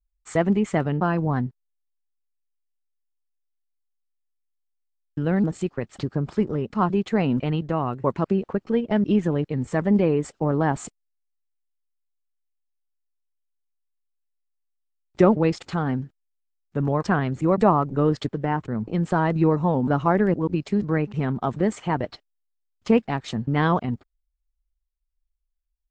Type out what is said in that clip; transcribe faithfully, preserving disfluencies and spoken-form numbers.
seventy-seven by one. Learn the secrets to completely potty train any dog or puppy quickly and easily in seven days or less. Don't waste time. The more times your dog goes to the bathroom inside your home, the harder it will be to break him of this habit. Take action now and